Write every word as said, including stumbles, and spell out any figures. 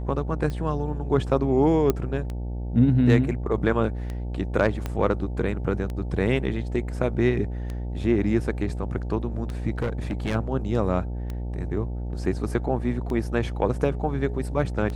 quando acontece de um aluno não gostar do outro, né? Uhum. Tem aquele problema que traz de fora do treino para dentro do treino, a gente tem que saber gerir essa questão para que todo mundo fica, fique em harmonia lá, entendeu? Não sei se você convive com isso na escola, você deve conviver com isso bastante.